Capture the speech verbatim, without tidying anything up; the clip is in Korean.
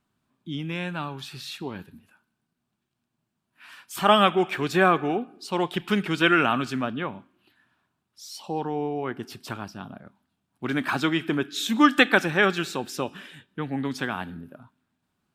인앤아웃이 쉬워야 됩니다. 사랑하고 교제하고 서로 깊은 교제를 나누지만요, 서로에게 집착하지 않아요. 우리는 가족이기 때문에 죽을 때까지 헤어질 수 없어. 이런 공동체가 아닙니다.